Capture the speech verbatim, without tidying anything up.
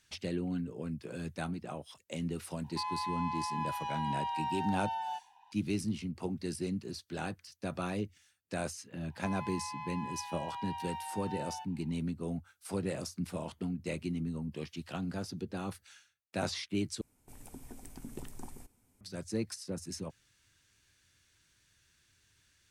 Stellungen und äh, damit auch Ende von Diskussionen, die es in der Vergangenheit gegeben hat. Die wesentlichen Punkte sind, es bleibt dabei, dass äh, Cannabis, wenn es verordnet wird, vor der ersten Genehmigung, vor der ersten Verordnung der Genehmigung durch die Krankenkasse bedarf. Das steht so. Absatz sechs, das ist auch